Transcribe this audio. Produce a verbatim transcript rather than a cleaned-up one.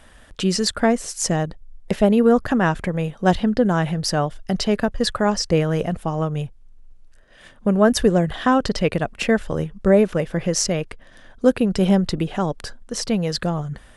Jesus Christ said, "If any will come after me, let him deny himself, and take up his cross daily and follow me." When once we learn how to take it up cheerfully, bravely for his sake, looking to him to be helped, the sting is gone.